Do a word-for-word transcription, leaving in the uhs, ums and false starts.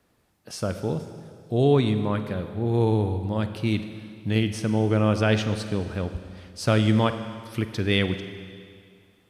so forth. Or you might go, oh, my kid needs some organisational skill help. So you might flick to there, which